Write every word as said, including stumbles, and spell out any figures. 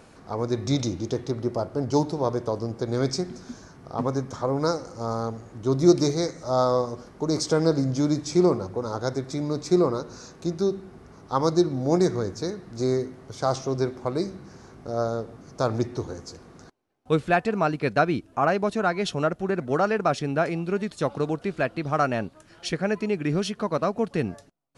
আমাদের DD detective department যৌথভাবে তদন্তে নেমেছে। আমাদের ধারণা, যদিও দেহে কোনো এক্সটার্নাল ইনজুরি ছিল না, কোনো আঘাতের চিহ্ন ছিল না, কিন্তু আমাদের মনে হয়েছে যে শ্বাসরোধের ফলেই তার মৃত্যু হয়েছে। ওই ফ্ল্যাটের মালিকের দাবি, আড়াই বছর আগে সোনারপুরের বোড়ালের বাসিন্দা ইন্দ্রজিৎ চক্রবর্তী ফ্ল্যাটটি ভাড়া নেন। সেখানে তিনি গৃহশিক্ষকতাও করতেন।